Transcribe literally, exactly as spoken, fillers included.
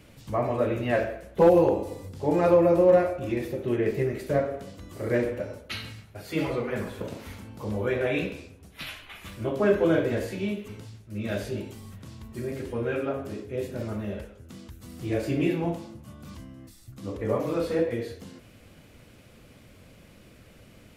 Vamos a alinear todo con la dobladora y esta tubería tiene que estar recta. Así más o menos. Como ven ahí, no pueden poner ni así ni así. Tienen que ponerla de esta manera. Y así mismo, lo que vamos a hacer es